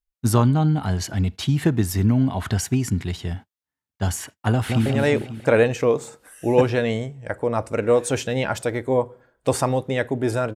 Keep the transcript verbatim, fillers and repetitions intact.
sondern als eine tiefe Besinnung auf das Wesentliche, das Allervielste. Měli credentials uložený jako natvrdo, což není až tak jako to samotný jako bizar